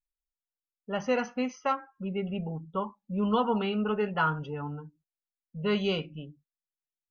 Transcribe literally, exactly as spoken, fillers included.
La sera stessa vide il debutto di un nuovo membro del Dungeon, The Yeti.